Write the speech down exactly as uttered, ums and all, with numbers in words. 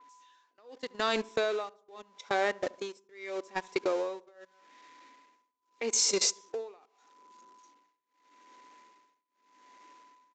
An altered nine furlongs, one turn that these three-year-olds have to go over. It's just all up.